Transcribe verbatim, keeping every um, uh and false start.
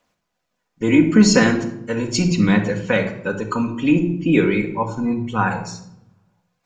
They represent a legitimate effect that the complete theory often implies.